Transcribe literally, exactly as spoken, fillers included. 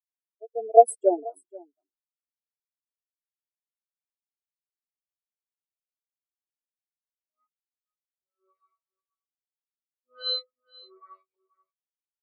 Potem rozciągam.